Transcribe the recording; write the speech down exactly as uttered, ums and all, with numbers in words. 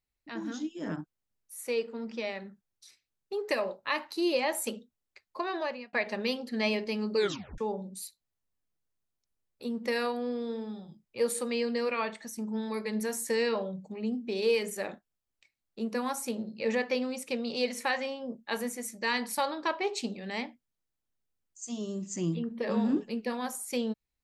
por Aham. dia. Sei como que é. Então, aqui é assim. Como eu moro em apartamento, né? Eu tenho dois cachorros. Então, eu sou meio neurótica, assim, com organização, com limpeza. Então, assim, eu já tenho um esqueminha. E eles fazem as necessidades só num tapetinho, né? Sim, sim. Então, Uhum. então assim.